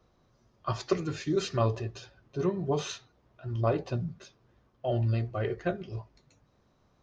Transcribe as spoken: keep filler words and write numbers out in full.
After the fuse melted, the room was enlightened only by a candle.